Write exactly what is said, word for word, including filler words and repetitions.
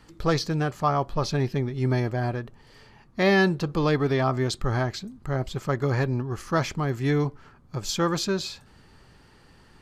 placed in that file, plus anything that you may have added. And to belabor the obvious, perhaps, perhaps if I go ahead and refresh my view of services,